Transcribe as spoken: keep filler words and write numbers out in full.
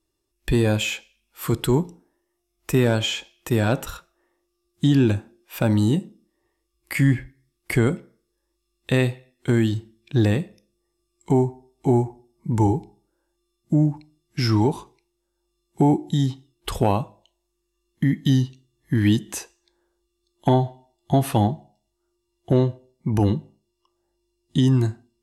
P H photo, T H théâtre, il famille, Q que, E œil lait, O O beau, O jour, O I trois, U I huit, en enfant, on bon, in